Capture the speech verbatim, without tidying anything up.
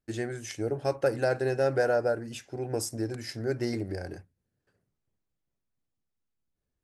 edeceğimizi düşünüyorum. Hatta ileride neden beraber bir iş kurulmasın diye de düşünmüyor değilim yani.